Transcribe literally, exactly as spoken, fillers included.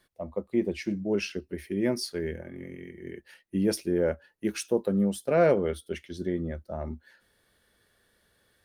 там какие-то чуть большие преференции. И, и если их что-то не устраивает с точки зрения там